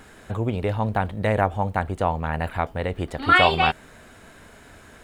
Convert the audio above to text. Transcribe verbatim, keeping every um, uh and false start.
คุณผู้หญิงได้ห้องตามได้รับห้องตามที่จองมานะครับไม่ได้ผิดจากที่จองมา